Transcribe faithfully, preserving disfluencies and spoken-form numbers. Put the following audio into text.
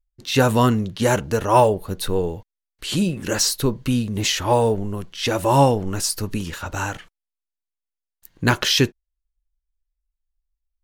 جوان گرد راه تو، پیر است و بی نشان و جوان است و بی خبر. نقش